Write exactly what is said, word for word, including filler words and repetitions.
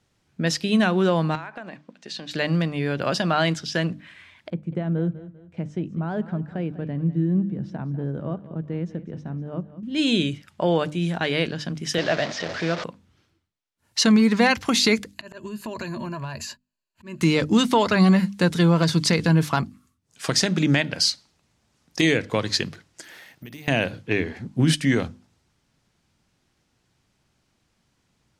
maskiner ud over markerne, og det synes landmænd i øvrigt også er meget interessant, at de dermed kan se meget konkret, hvordan viden bliver samlet op, og data bliver samlet op, lige over de arealer, som de selv er vant til at køre på. Som i et hvert projekt er der udfordringer undervejs, men det er udfordringerne, der driver resultaterne frem. For eksempel i mandags. Det er et godt eksempel. Med det her øh, udstyr,